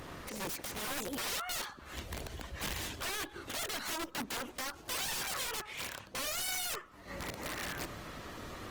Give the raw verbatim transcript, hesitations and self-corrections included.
This is crazy. Ah! What the hell?